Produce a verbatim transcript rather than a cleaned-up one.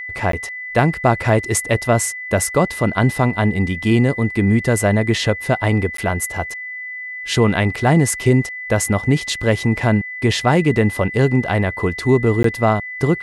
Dankbarkeit. Dankbarkeit ist etwas, das Gott von Anfang an in die Gene und Gemüter seiner Geschöpfe eingepflanzt hat. Schon ein kleines Kind, das noch nicht sprechen kann, geschweige denn von irgendeiner Kultur berührt war, drückt